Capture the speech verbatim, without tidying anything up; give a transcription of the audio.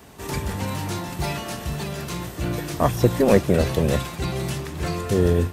あ、そっちも駅になっとんね。へえ。